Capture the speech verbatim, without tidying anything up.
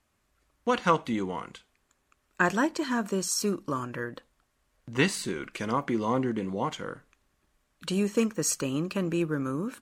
What help do you want? I'd like to have this suit laundered. This suit cannot be laundered in water. Do you think the stain can be removed?